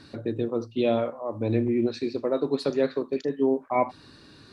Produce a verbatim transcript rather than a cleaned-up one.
करते थे फर्स्ट किया, मैंने भी यूनिवर्सिटी से पढ़ा, तो कुछ सब्जेक्ट्स होते थे जो आप